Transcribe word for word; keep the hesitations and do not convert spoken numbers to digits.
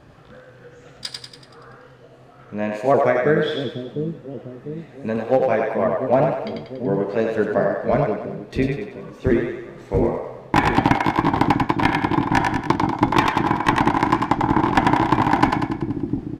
And then four pipers, and then the whole pipe bar. One, where we play the third part. One, two, three, four.